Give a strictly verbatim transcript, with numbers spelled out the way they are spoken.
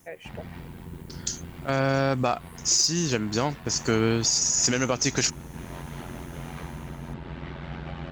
Ouais, je pense. Euh, bah, si, j'aime bien, parce que c'est même la partie que je